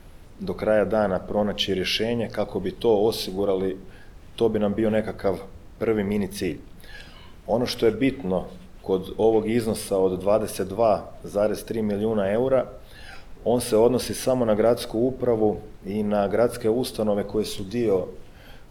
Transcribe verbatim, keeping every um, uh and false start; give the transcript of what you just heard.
do kraja dana pronaći rješenje kako bi to osigurali, to bi nam bio nekakav prvi mini cilj. Ono što je bitno kod ovog iznosa od dvadeset dva zarez tri milijuna eura, on se odnosi samo na gradsku upravu i na gradske ustanove koje su dio